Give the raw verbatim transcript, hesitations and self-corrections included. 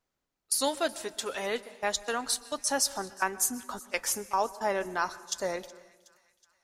So wird virtuell der Herstellungsprozess von ganzen, komplexen Bauteilen nachgestellt.